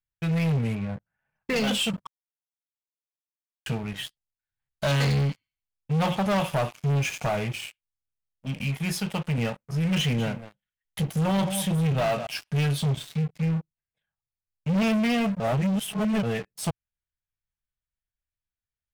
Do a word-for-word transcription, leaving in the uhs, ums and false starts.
nem minha. Mas sobre isto. Um, não estava a falar com os meus pais e, e queria saber a tua opinião. Mas imagina que te dão a possibilidade de escolheres um sítio e nem meia hora e uma semana.